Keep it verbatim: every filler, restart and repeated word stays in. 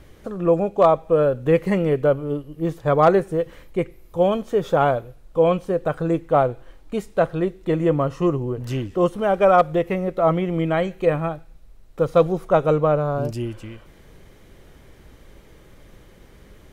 लोगों को आप देखेंगे इस हवाले से कि कौन से शायर, कौन से तख्लीक़कार किस तख्लीक के लिए मशहूर हुए जी। तो उसमें अगर आप देखेंगे तो अमीर मीनाई के यहाँ तसव्वुफ़ का गलबा रहा है जी जी।